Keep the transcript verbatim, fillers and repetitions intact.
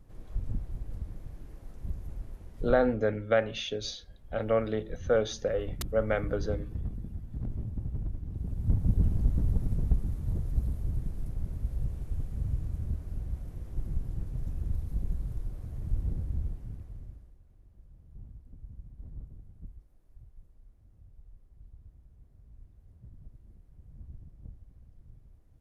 Landon vanishes, and only Thursday remembers him.